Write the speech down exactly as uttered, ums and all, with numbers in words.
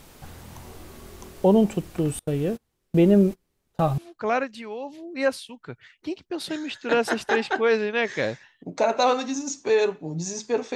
Onun tuttuğu sayı, benim tahminim. Clara de ovo e açúcar. Quem que pensou em misturar essas três coisas, né, cara? O cara tava no desespero, pô. Desespero